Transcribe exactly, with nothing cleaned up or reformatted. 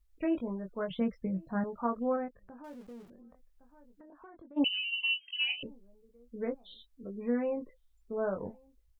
Drayton before Shakespeare's time called Warwick the heart of England. And the heart of England, rich, luxuriant, slow,